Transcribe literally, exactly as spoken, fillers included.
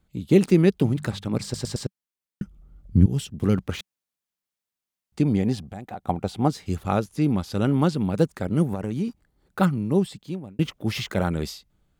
ییٚلہ تہ مےٚ تُہنٛدۍ کسٹمر سٔروس مےٚ اوس بلڈ پریشر تہٕ میٲنس بینک اکاونٹس منٛز حفاظتی مسلن منٛز مدد کرنہٕ ورٲیۍ کانٛہہ نوٚو سکیٖم وننٕچ کوشش کران ٲسۍ۔